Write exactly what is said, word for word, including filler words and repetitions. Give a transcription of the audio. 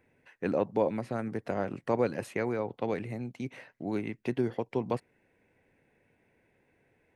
الأطباق مثلا بتاع الطبق الآسيوي أو الطبق الهندي، ويبتدوا يحطوا البصل